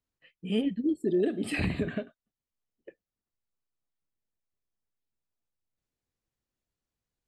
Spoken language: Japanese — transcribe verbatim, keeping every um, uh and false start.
えー、どうするみたいな。